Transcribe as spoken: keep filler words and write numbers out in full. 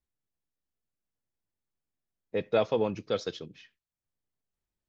Etrafa boncuklar saçılmış.